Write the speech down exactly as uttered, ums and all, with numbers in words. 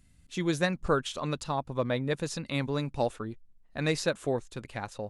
She was then perched on the top of a magnificent ambling palfrey, and they set forth to the castle.